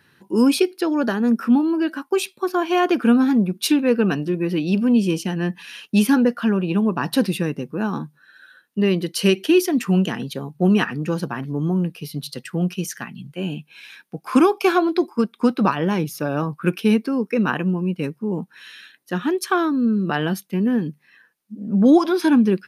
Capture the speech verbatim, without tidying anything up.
의식적으로 '나는 그 몸무게를 갖고 싶어서 해야 돼.' 그러면 한 육칠백 을 만들기 위해서 이분이 제시하는 이삼백 칼로리 이런 걸 맞춰 드셔야 되고요. 근데 인제 제 케이스는 좋은 게 아니죠. 몸이 안 좋아서 많이 못 먹는 케이스는 진짜 좋은 케이스가 아닌데 뭐 그렇게 하면 또 그것 그것도 말라 있어요. 그렇게 해도 꽤 마른 몸이 되고 진짜 한참 말랐을 때는 모든 사람들이 그